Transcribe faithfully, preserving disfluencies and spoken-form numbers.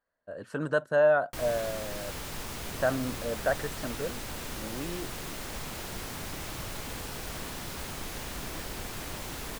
الفيلم ده بتاع آآ بتاع م بتاع Christian Bale و